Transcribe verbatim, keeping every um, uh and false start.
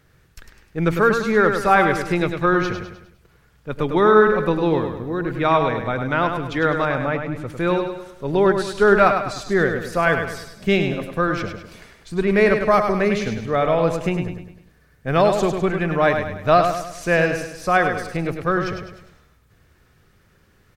In the first year of Cyrus, king of Persia, that the word of the Lord, the word of Yahweh, by the mouth of Jeremiah might be fulfilled, the Lord stirred up the spirit of Cyrus, king of Persia, so that he made a proclamation throughout all his kingdom, and also put it in writing. Thus says Cyrus, king of Persia,